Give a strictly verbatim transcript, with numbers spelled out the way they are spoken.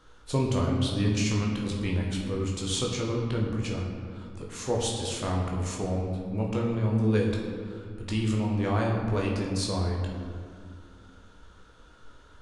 Sometimes the instrument has been exposed to such a low temperature that frost is found to have formed not only on the lid, but even on the iron plate inside.